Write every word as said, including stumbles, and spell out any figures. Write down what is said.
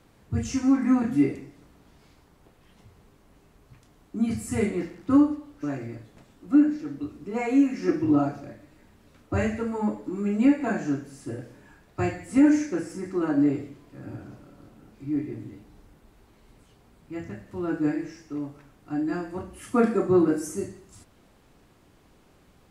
Почему люди не ценят то, человек, в их же, для их же блага? Поэтому, мне кажется, поддержка Светланы э, Юрьевны, я так полагаю, что она, вот сколько было